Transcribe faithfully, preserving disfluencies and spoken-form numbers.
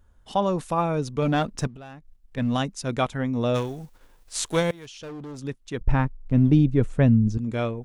Hollow fires burn out to black, and lights are guttering low. Square your shoulders, lift your pack, and leave your friends and go.